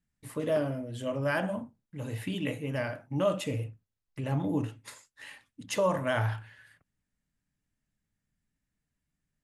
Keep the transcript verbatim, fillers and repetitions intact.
fuera Giordano, los desfiles, era noche, glamour, chorra.